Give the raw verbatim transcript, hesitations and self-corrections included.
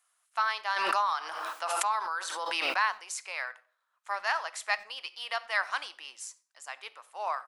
Find I'm gone, the farmers will be badly scared, for they'll expect me to eat up their honeybees, as I did before.